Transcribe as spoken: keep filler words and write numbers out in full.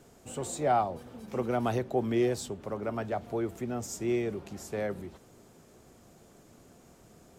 social, programa Recomeço, programa de apoio financeiro que serve